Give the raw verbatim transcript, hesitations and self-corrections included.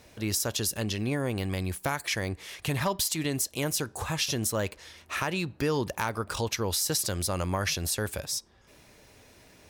such as engineering and manufacturing can help students answer questions like, how do you build agricultural systems on a Martian surface?